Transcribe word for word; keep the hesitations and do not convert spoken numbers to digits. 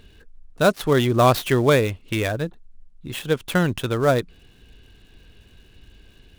"That's where you lost your way," he added. "You should have turned to the right."